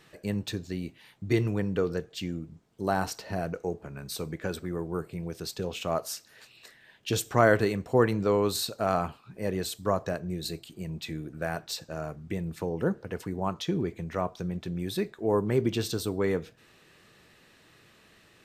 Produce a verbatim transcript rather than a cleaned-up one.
into the bin window that you last had open. And so because we were working with the still shots just prior to importing those, uh, Arius brought that music into that uh, bin folder. But if we want to, we can drop them into music, or maybe just as a way of